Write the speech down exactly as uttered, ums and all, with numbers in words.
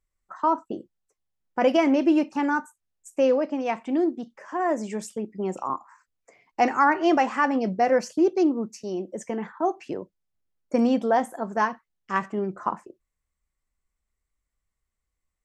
coffee. But again, maybe you cannot stay awake in the afternoon because your sleeping is off. And our aim by having a better sleeping routine is going to help you to need less of that afternoon coffee.